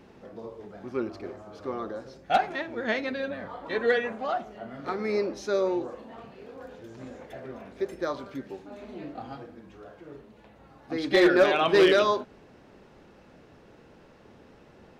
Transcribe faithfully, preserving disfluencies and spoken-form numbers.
with Lynyrd Skynyrd. What's going on, guys? Hi, man. We're hanging in there, getting ready to play. I mean, so fifty thousand people. Uh-huh. They, I'm scared, they know. Man. I'm they leaving. know.